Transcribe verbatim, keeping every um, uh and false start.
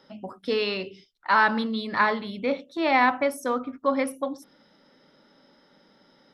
Porque a menina, a líder, que é a pessoa que ficou responsável